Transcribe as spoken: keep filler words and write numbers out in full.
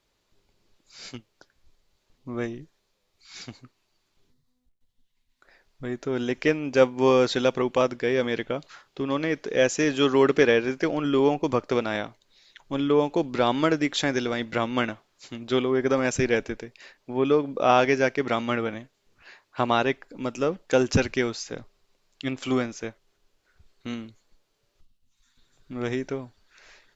वही वही तो। लेकिन जब वो शिला प्रभुपाद गए अमेरिका, तो उन्होंने इत- ऐसे जो रोड पे रह रहे थे उन लोगों को भक्त बनाया। उन लोगों को ब्राह्मण दीक्षाएं दिलवाई, ब्राह्मण। जो लोग एकदम ऐसे ही रहते थे, वो लोग आगे जाके ब्राह्मण बने। हमारे मतलब कल्चर के उससे इन्फ्लुएंस है। हम्म। वही तो।